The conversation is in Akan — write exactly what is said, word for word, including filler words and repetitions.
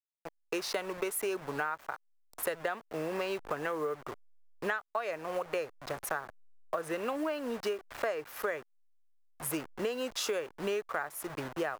ehia no bese ebu na afa sedam nwuma yi kɔ ne rodo na ɔyɛ no ho de jata ɔze no ho anyije fair frɛ zi n'enyi tre na ekrase bebi a